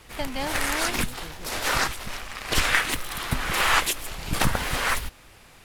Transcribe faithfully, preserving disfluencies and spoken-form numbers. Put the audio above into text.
Entendeu?